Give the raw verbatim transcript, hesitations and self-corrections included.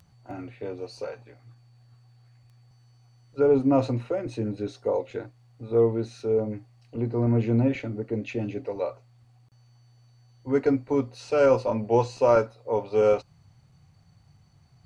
And here's the side view. There is nothing fancy in this sculpture, though with um, little imagination we can change it a lot. We can put sails on both sides of the